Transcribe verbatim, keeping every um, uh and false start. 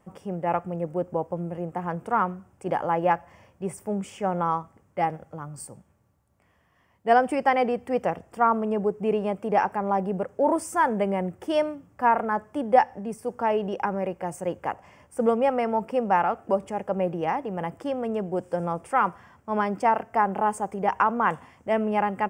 Kim Darroch menyebut bahwa pemerintahan Trump tidak layak, disfungsional, dan langsung. Dalam cuitannya di Twitter, Trump menyebut dirinya tidak akan lagi berurusan dengan Kim karena tidak disukai di Amerika Serikat. Sebelumnya memo Kim Darroch bocor ke media di mana Kim menyebut Donald Trump memancarkan rasa tidak aman dan menyarankan